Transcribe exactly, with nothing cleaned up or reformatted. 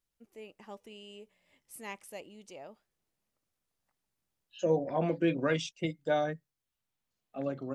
th- healthy snacks that you do? So I'm a big rice cake guy. I like